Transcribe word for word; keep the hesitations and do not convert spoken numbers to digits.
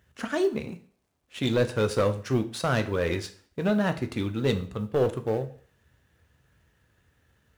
Try me." She let herself droop sideways in an attitude limp and portable.